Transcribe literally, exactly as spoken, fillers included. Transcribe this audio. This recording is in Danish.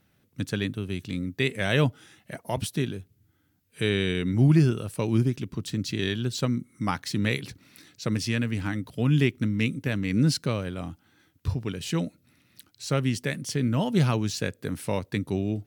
med talentudviklingen, det er jo at opstille øh, muligheder for at udvikle potentiale som maksimalt. Så man siger, når vi har en grundlæggende mængde af mennesker eller population, så er vi i stand til, når vi har udsat dem for den gode